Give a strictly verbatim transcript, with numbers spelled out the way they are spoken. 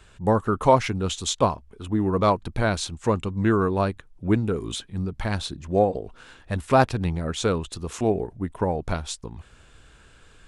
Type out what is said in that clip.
Barker cautioned us to stop as we were about to pass in front of mirror-like windows in the passage wall, and flattening ourselves to the floor, we crawled past them.